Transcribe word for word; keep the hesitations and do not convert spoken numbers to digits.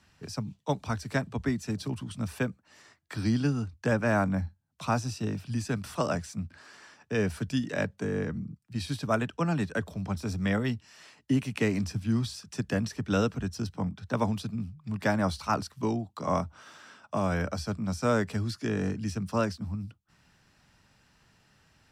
som ung praktikant på B T i to tusind og fem, grillede daværende pressechef Lisa Frederiksen, øh, fordi at øh, vi synes, det var lidt underligt, at kronprinsesse Mary ikke gav interviews til danske blade på det tidspunkt. Der var hun sådan, hun gerne i australsk Vogue og, og, og sådan, og så kan jeg huske Lisa Frederiksen, hun